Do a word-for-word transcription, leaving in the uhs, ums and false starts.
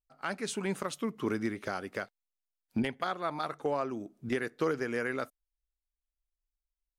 anche sulle infrastrutture di ricarica. Ne parla Marco Alù, direttore delle relazioni